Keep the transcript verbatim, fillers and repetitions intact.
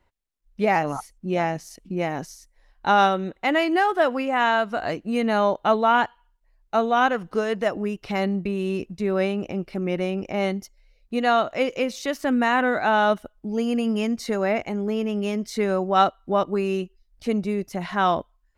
Yes, yes, yes. Um, and I know that we have, uh, you know, a lot, a lot of good that we can be doing and committing. And, you know, it, it's just a matter of leaning into it and leaning into what, what we can do to help.